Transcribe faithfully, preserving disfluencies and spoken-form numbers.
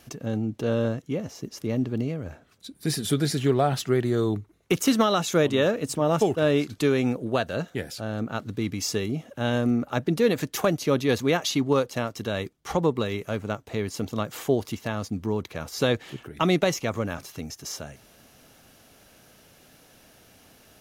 And uh, yes, it's the end of an era. So this is, so this is your last radio... It is my last radio. It's my last day doing weather yes. um, at the B B C. Um, I've been doing it for twenty-odd years. We actually worked out today, probably over that period, something like forty thousand broadcasts. So, I mean, basically, I've run out of things to say.